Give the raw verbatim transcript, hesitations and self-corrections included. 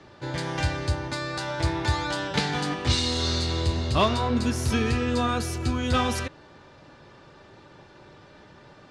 On wysyła swój los.